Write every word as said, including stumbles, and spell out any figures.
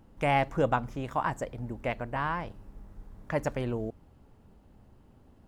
แกเผื่อบางทีเขาอาจจะเอ็นดูแกก็ได้ใครจะไปรู้